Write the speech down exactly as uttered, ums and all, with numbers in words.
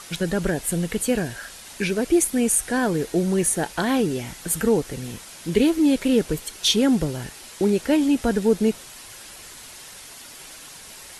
можно добраться на катерах. Живописные скалы у мыса Айя с гротами, древняя крепость Чембала, уникальный подводный